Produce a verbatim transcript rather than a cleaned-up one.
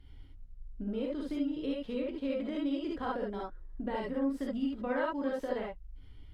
में तुसें गी एह् खेढ खेढदे नेईं दिक्खा करनां। बैकग्राउंड संगीत बड़ा पुरअसर ऐ!